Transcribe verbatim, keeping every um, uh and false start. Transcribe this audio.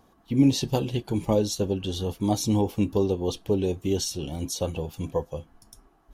The municipality comprises the villages of Massenhofen, Pulda, Vosspulle, Viersel and Sonthofen proper.